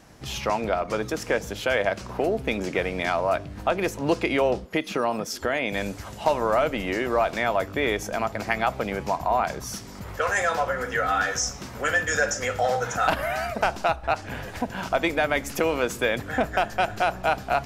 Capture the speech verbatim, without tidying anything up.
stronger, but it just goes to show you how cool things are getting now. Like, I can just look at your picture on the screen and hover over you right now like this, and I can hang up on you with my eyes. Don't hang up on me with your eyes. Women do that to me all the time. I think that makes two of us then.